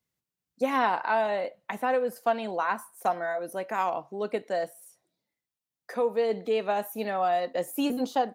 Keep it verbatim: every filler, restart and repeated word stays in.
Yeah, uh, I thought it was funny last summer. I was like, "Oh, look at this. COVID gave us, you know, a a season shut